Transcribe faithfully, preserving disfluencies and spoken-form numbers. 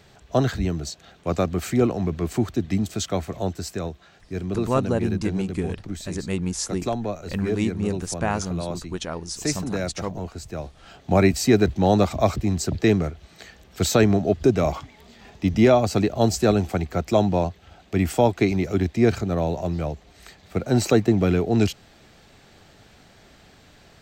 aangeneem is wat haar beveel om 'n bevoegde diensverskaffer aan te stel deur middel van 'n mededingende boordproses. Katlamba is weer deur middel van 'n regulasie sesendertig aangestel, maar het sedert maandag agtien September versuim om op te daag. Die D A sal die aanstelling van die Katlamba by die valke en die ouditeur-generaal aanmeld vir insluiting by hulle ondersoek